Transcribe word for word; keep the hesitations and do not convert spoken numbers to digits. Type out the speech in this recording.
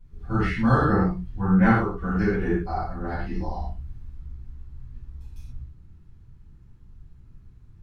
Peshmerga were never prohibited by Iraqi law.